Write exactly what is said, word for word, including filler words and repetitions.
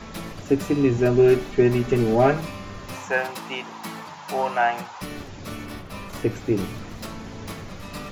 sixteenth December twenty twenty-one, seventeen oh nine sixteen.